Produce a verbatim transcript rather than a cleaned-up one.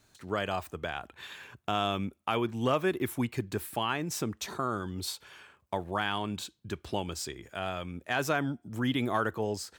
right off the bat. Um, I would love it if we could define some terms around diplomacy. Um, as I'm reading articles,